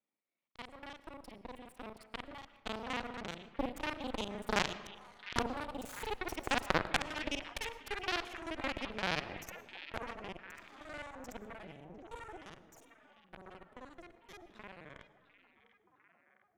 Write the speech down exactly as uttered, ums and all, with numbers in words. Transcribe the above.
As a reference to business misconduct and management, could tell me things like, I want to be super successful, I want to be internationally recognized, I want to make tons of money, millions, I want to build an empire.